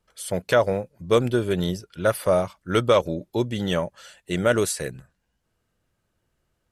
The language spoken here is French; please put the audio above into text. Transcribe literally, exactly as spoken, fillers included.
sont Caron, Beaume de Venise, Lafare, Le Barroux, Aubignan et Malaucène.